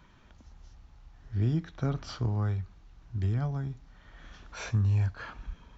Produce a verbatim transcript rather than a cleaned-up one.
виктор цой белый снег